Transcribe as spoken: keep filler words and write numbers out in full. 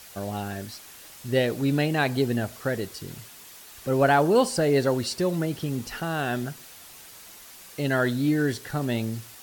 our lives that we may not give enough credit to. But what I will say is, are we still making time in our years coming